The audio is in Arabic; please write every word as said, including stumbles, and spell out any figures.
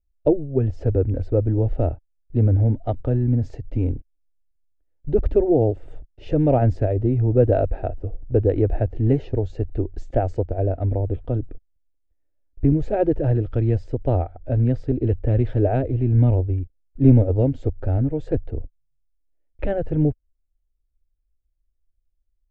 أول سبب من أسباب الوفاة لمن هم أقل من الستين. دكتور وولف شمر عن ساعديه وبدأ أبحاثه. بدأ يبحث ليش روسيتو استعصت على أمراض القلب. بمساعدة أهل القرية استطاع أن يصل إلى التاريخ العائلي المرضي لمعظم سكان روسيتو. كانت المف...